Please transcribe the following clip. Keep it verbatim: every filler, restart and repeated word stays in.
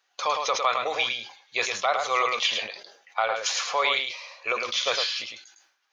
To, co Pan mówi, jest bardzo logiczne, ale w swojej logiczności